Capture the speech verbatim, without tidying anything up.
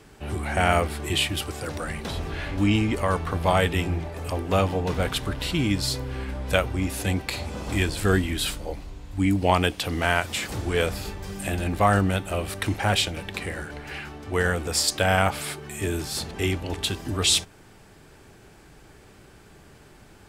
who have issues with their brains. We are providing a level of expertise that we think is very useful. We wanted to match with an environment of compassionate care where the staff is able to respond